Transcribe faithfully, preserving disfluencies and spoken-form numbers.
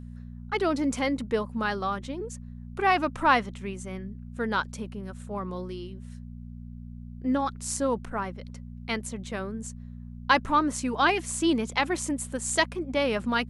I don't intend to bilk my lodgings, but I have a private reason for not taking a formal leave." "Not so private," answered Jones. "I promise you I have seen it ever since the second day of my